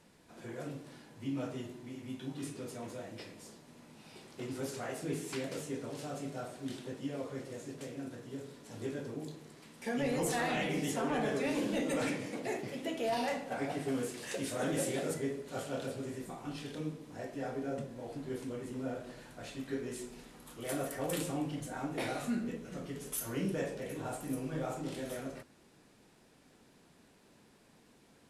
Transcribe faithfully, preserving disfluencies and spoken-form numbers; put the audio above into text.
hören, wie, man die, wie, wie du die Situation so einschätzt. Jedenfalls freut es mich sehr, dass ihr da seid. Ich darf mich bei dir auch recht herzlich bei Ihnen, bei dir sind wir da. Können wir jetzt sagen? Das haben wir natürlich. Bitte gerne. Danke vielmals. Ich freue mich sehr, dass wir, dass wir, dass wir diese Veranstaltung heute auch wieder machen dürfen, weil das immer ein Stück ist. Leonard Cohen Song gibt es einen, den heißt, da gibt es Ring That Bell, heißt die Nummer, ich weiß nicht, ob der Leonard